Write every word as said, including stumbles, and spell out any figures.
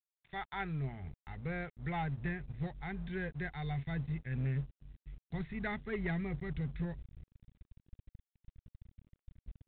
fa anɔ abe blaade vɔ andre ɖe alafa dzi ene. Kɔsida ƒe yame ƒe trɔtrɔ.